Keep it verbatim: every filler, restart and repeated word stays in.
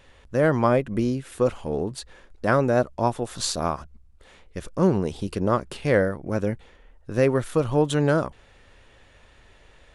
There might be footholds down that awful facade, if only he could not care whether they were footholds or no.